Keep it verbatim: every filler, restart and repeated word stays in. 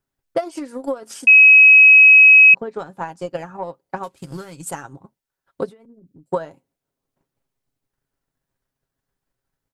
但是如果是你会转发这个，然后然后评论一下吗？我觉得你不会。